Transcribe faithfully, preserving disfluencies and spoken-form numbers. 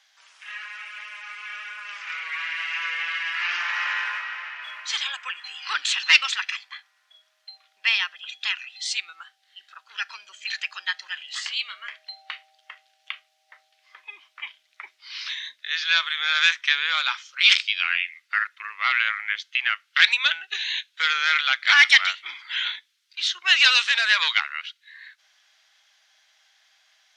Será la policía. Conservemos la calma. Ve a abrir, Terry. Sí, mamá. Y procura conducirte con naturalidad. Sí, mamá. Es la primera vez que veo a la frígida e imperturbable Ernestina Pennyman perder la calma. ¡Cállate! Y su media docena de abogados.